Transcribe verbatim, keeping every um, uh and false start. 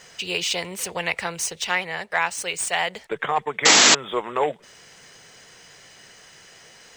negotiations when it comes to China, Grassley said. The complications of no